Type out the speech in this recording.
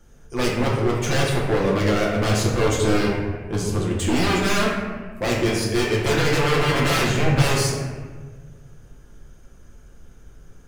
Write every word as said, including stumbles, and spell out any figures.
Like, what, what transfer portal am I gonna? Am I supposed to? Is it supposed to be two years now? Like, is if they're gonna get rid of all the guys you base